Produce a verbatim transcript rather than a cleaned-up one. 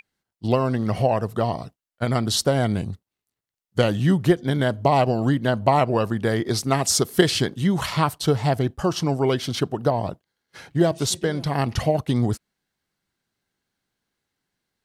learning the heart of God and understanding that you getting in that Bible and reading that Bible every day is not sufficient. You have to have a personal relationship with God. You have to spend time talking with